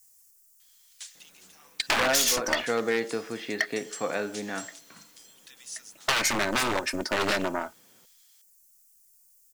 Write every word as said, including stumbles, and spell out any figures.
Sky bought strawberry tofu cheesecake for Elvina. 二是买那有什么推荐的吗？